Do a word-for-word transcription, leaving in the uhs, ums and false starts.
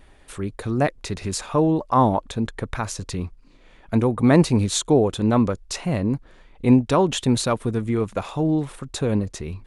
for he collected his whole art and capacity, and augmenting his score to number ten, indulged himself with a view of the whole fraternity.